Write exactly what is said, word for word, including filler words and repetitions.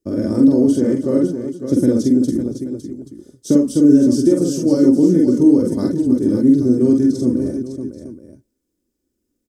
og andre årsager ikke gør det, så falder tingene til. Så, så, så, så derfor tror jeg jo grundlæggende på, at forretningsmodeller i virkeligheden er noget af det, som er